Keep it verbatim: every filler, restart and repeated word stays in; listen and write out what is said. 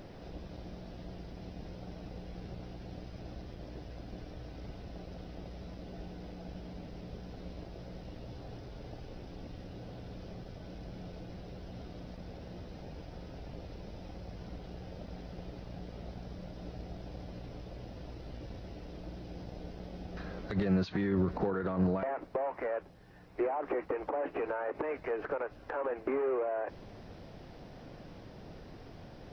Again, this view recorded on the left bulkhead. The object in question, I think, is going to come in view uh,